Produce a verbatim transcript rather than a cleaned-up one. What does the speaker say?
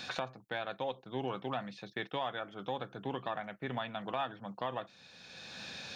kaks aastat peale toote turule tulemist, sest virtuaalreaalsuse toodete turg areneb firma hinnangul aeglasemalt kui arvates.